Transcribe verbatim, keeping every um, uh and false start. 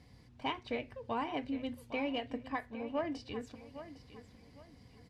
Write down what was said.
Patrick, why have you been staring at the carton of orange juice?